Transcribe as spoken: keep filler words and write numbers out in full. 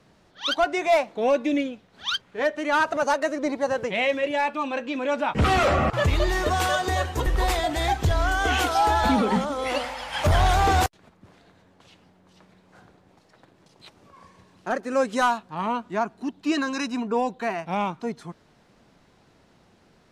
तू खोद दी के खोद दी नहीं ए तेरी आत्मा जागे तक नहीं पता ए मेरी आत्मा मर गई मरो जा दिल वाले कुत्ते ने चाहा अरे तिलो क्या हाँ यार कुत्ती अंग्रेजी में डॉग का है हाँ तो ही छोड़